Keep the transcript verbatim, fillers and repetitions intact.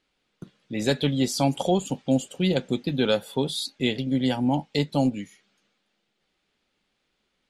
Les ateliers centraux sont construits à côté de la fosse et régulièrement étendus.